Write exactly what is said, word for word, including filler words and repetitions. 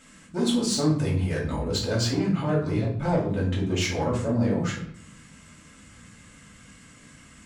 This was something he had noticed as he and Hartley had paddled into the shore from the ocean.